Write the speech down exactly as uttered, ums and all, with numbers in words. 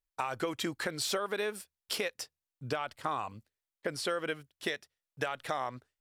uh, go to conservative kit dot com, conservative kit dot com,